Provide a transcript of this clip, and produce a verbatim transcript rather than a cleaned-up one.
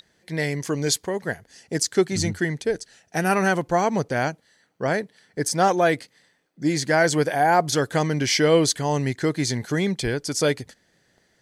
name from this program. It's Cookies mm-hmm. and Cream Tits. And I don't have a problem with that, right? It's not like these guys with abs are coming to shows calling me Cookies and Cream Tits. It's like,